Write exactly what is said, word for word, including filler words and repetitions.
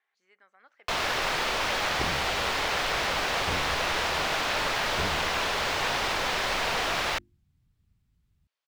Je disais dans un autre épisode.